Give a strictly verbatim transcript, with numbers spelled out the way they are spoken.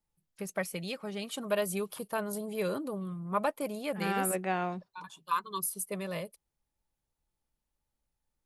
fez parceria com a gente no Brasil, que está nos enviando um- uma bateria Ah, deles legal. para ajudar no nosso sistema elétrico.